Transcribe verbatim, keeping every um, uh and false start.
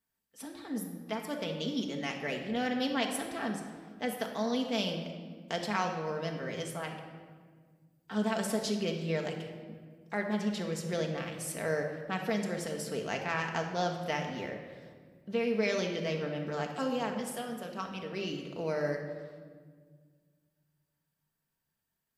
Sometimes that's what they need in that grade, you know what I mean? Like, sometimes that's the only thing a child will remember is like, "Oh, that was such a good year," like, or, "My teacher was really nice," or, "My friends were so sweet," like, "I I loved that year." Very rarely do they remember like, "Oh yeah, Miss so and so taught me to read," or